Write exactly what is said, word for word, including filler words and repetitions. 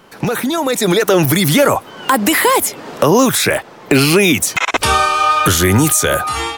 Махнем этим летом в Ривьеру? Отдыхать? Лучше жить. Жениться